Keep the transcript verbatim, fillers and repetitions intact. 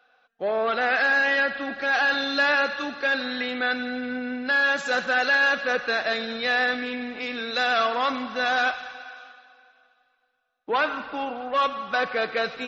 قال آيتك ألا تكلم الناس ثلاثة أيام إلا رمزا واذكر ربك كثيرا